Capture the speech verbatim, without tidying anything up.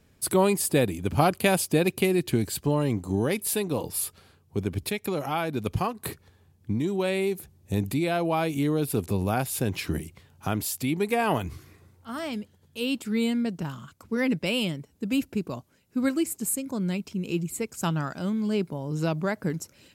It's Going Steady, the podcast dedicated to exploring great singles with a particular eye to the punk, new wave, and D I Y eras of the last century. I'm Steve McGowan. I'm Adrienne Madoc. We're in a band, the Beef People, who released a single in nineteen eighty-six on our own label, Zub Records,